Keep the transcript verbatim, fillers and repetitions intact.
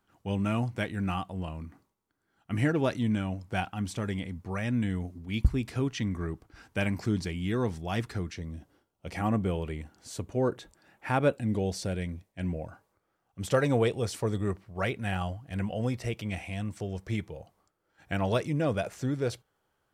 Well, know that you're not alone. I'm here to let you know that I'm starting a brand new weekly coaching group that includes a year of life coaching, accountability, support, habit and goal setting, and more. I'm starting a waitlist for the group right now, and I'm only taking a handful of people. And I'll let you know that through this